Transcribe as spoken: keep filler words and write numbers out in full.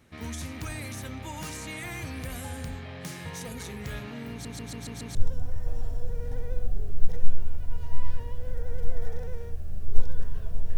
不信鬼神不信人，相信人。